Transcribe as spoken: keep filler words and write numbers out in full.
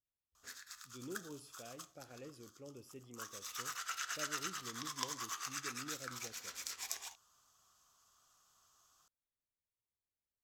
De nombreuses failles, parallèles au plan de sédimentation, favorisent le mouvement des fluides minéralisateurs.